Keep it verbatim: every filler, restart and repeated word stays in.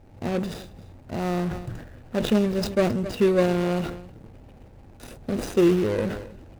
I'll just, uh, I'll change this button to, uh, let's see here.